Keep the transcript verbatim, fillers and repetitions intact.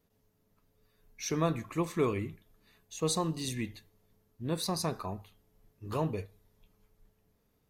Chemin du Clos Fleuri, soixante-dix-huit, neuf cent cinquante Gambais